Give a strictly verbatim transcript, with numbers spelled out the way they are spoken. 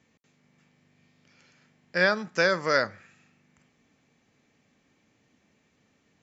эн тэ вэ